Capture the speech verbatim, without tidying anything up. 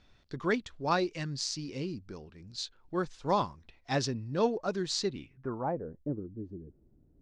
The great Y M C A buildings were thronged as in no other city the writer ever visited.